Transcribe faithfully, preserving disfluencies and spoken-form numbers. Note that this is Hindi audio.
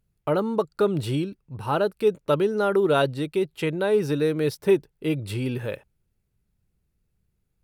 अडंबक्कम झील भारत के तमिलनाडु राज्य के चेन्नई ज़िले में स्थित एक झील है।